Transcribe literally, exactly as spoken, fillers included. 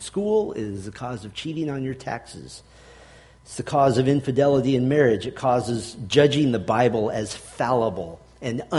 school. It is the cause of cheating on your taxes. It's the cause of infidelity in marriage. It causes judging the Bible as fallible and